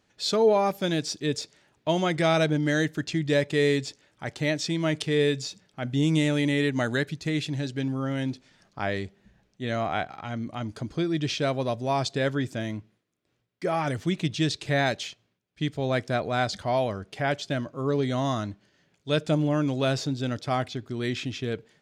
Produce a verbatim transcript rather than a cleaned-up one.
So often it's, it's, oh my God, I've been married for two decades. I can't see my kids. I'm being alienated. My reputation has been ruined. I, you know, I, I'm, I'm completely disheveled. I've lost everything. God, if we could just catch people like that last caller, catch them early on, let them learn the lessons in a toxic relationship,